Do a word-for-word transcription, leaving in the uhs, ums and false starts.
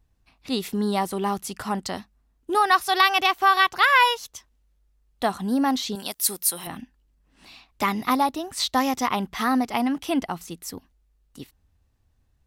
rief Mia so laut sie konnte. »Nur noch solange der Vorrat reicht!« Doch niemand schien ihr zuzuhören. Dann allerdings steuerte ein Paar mit einem Kind auf sie zu.